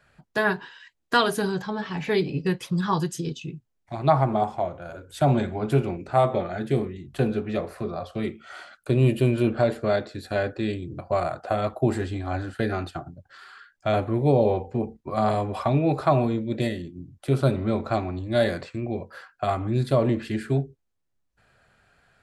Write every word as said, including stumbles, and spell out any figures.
但是到了最后，他们还是一个挺好的结局。啊，那还蛮好的。像美国这种，它本来就以政治比较复杂，所以根据政治拍出来题材电影的话，它故事性还是非常强的。呃，不过我不，呃，我韩国看过一部电影，就算你没有看过，你应该也听过啊，名字叫《绿皮书》。